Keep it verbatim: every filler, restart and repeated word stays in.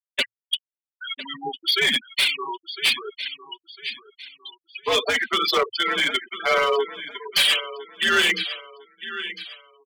We'll proceed. We'll proceed. We'll proceed. Well, thank you for this opportunity of uh, hearing, hearing.